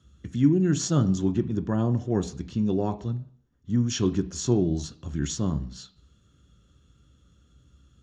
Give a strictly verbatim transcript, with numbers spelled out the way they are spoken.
If you and your sons will get me the brown horse of the king of Lochlin, you shall get the souls of your sons."